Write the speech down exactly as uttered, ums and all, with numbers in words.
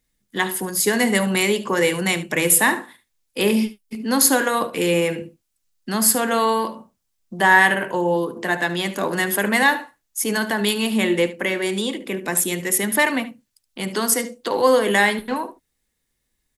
las funciones de un médico de una empresa es no solo, eh, no solo dar o tratamiento a una enfermedad, sino también es el de prevenir que el paciente se enferme. Entonces, todo el año